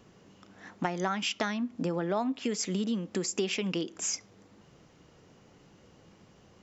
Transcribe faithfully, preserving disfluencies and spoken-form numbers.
By lunchtime, there were long queues leading to station gates.